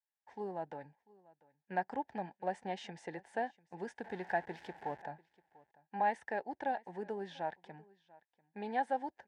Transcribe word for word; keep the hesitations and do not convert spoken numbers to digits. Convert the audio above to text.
ладонь. На крупном, лоснящемся лице выступили капельки пота. Майское утро выдалось жарким. «Меня зовут